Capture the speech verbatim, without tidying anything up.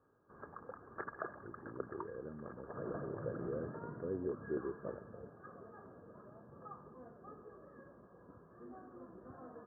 El siguiente diagrama muestra las localidades en radio de de Paramount.